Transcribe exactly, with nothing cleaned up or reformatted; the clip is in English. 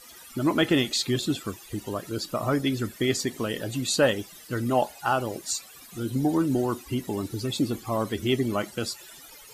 And I'm not making any excuses for people like this, but how these are basically, as you say, they're not adults. There's more and more people in positions of power behaving like this.